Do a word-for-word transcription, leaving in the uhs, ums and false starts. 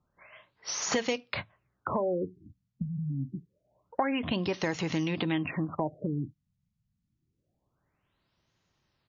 Civic Code. Or you can get there through the New Dimensions website.